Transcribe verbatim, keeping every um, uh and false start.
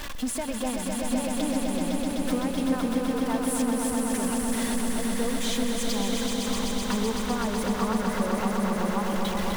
He said again, for I cannot live without seeing Sandra, and though she is dead, I will prize and honor her as my beloved.